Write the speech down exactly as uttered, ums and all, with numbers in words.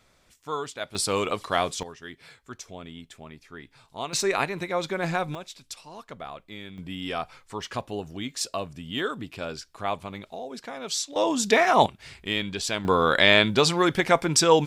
first episode of Crowd Sorcery for twenty twenty-three. Honestly, I didn't think I was going to have much to talk about in the uh, first couple of weeks of the year because crowdfunding always kind of slows down in December and doesn't really pick up until